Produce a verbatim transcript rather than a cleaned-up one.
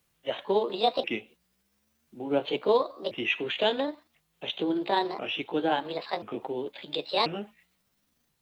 Beharko lirateke. Buratzeko, beti eskustan, aste honetan, hasiko da, milazran, koko trigetian,